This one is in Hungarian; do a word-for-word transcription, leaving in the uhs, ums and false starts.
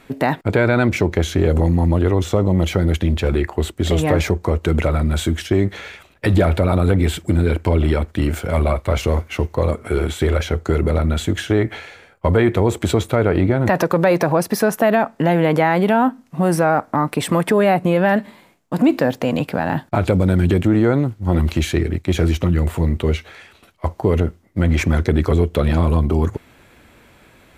Te. Hát erre nem sok esélye van ma Magyarországon, mert sajnos nincs elég hospice-osztály, sokkal többre lenne szükség. Egyáltalán az egész úgynevezett palliatív ellátásra sokkal szélesebb körbe lenne szükség. Ha bejut a hospice-osztályra, igen. Tehát akkor bejut a hospice-osztályra, leül egy ágyra, hozza a kis motyóját nyilván, ott mi történik vele? Általában nem egyedül jön, hanem kísérik, és ez is nagyon fontos. Akkor megismerkedik az ottani állandó orvos.